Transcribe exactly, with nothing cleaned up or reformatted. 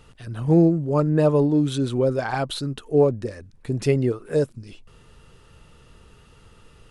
and whom one never loses whether absent or dead, continued Ethne.